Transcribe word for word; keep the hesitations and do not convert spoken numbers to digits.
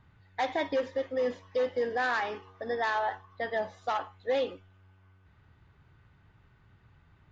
Attendees frequently stood in line for an hour to get a soft drink.